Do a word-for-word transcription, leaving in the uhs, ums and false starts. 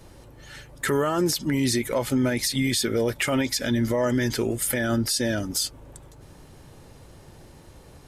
Kerrans's music often makes use of electronics and environmental found sounds.